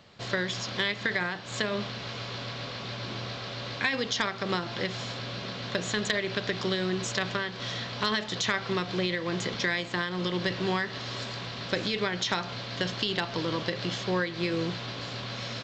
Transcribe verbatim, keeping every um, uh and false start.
first, and I forgot, so I would chalk them up if, but since I already put the glue and stuff on, I'll have to chalk them up later once it dries on a little bit more. But you'd want to chalk the feet up a little bit before you